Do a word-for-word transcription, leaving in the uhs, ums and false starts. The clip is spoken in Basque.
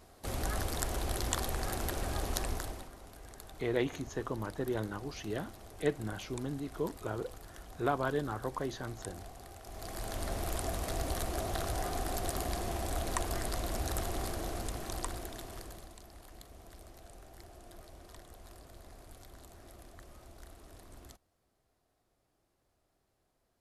Eraikitzeko material nagusia Etna sumendiko labaren arroka izan zen.